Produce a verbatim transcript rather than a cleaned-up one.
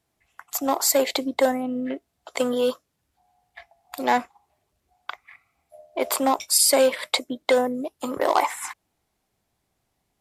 It's not safe to be done in thingy. You know? It's not safe to be done in real life.